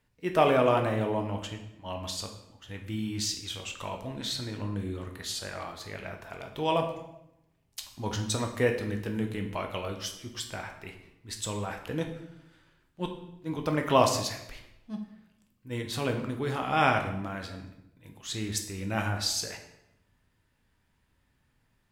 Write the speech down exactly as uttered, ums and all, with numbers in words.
italialainen, jolla on onko maailmassa onko ne viisi isossa kaupungissa, niillä on New Yorkissa ja siellä ja täällä ja tuolla. Voiko nyt sanoa ketju niiden nykin paikalla yksi, yksi tähti, mistä se on lähtenyt, mutta niin tämmöinen klassisempi. Mm. Niin se oli niin kuin ihan äärimmäisen niin kuin siistiä nähdä se.